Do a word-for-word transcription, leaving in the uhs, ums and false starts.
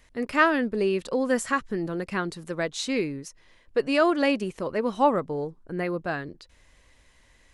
and Karen believed all this happened on account of the red shoes, but the old lady thought they were horrible and they were burnt.